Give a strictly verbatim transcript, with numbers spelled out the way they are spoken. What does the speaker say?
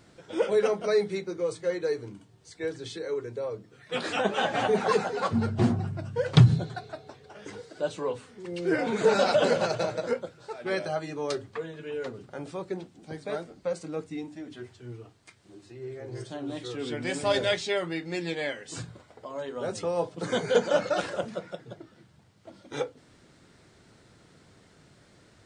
Why don't blind people go skydiving? Scares the shit out of the dog. That's rough. Great to have you aboard. Brilliant to be here, man. And fucking thanks, man. Best of luck to you in future. Cheers, man. We'll see you again this time next year. Sure, this time next year we'll be millionaires. All right, Rodney. Let's hope.